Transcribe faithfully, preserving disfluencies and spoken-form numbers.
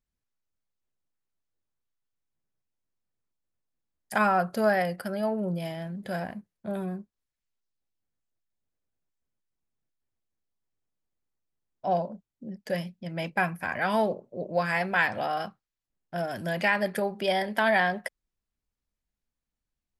啊，对，可能有五年，对，嗯。哦，嗯，对，也没办法。然后我我还买了，呃，哪吒的周边，当然